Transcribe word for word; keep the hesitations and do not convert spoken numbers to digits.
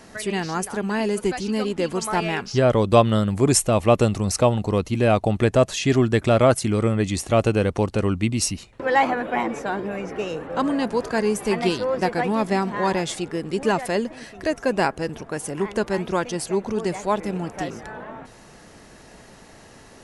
acțiunea noastră, mai ales de tinerii de vârsta mea. Iar o doamnă în vârstă aflată într-un scaun cu rotile a completat șirul declarațiilor înregistrate de reporterul B B C. Am un nepot care este gay. Dacă nu aveam, oare aș fi gândit la fel? Cred că da, pentru că se luptă pentru acest lucru de foarte mult timp.